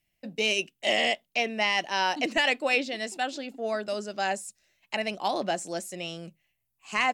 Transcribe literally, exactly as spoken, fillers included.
big uh, in that uh, in that equation, especially for those of us, and I think all of us listening, have